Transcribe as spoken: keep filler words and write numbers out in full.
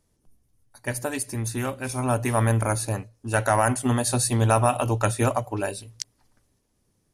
Aquesta distinció és relativament recent, ja que abans només s'assimilava educació a col·legi.